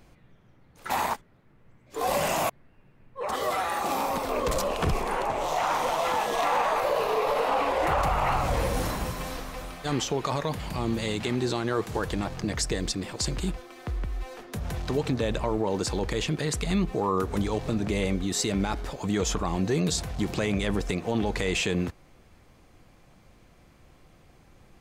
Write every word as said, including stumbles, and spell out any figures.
I'm Saul Kahara. I'm a game designer working at Next Games in Helsinki. The Walking Dead: Our World is a location-based game where when you open the game, you see a map of your surroundings. You're playing everything on location.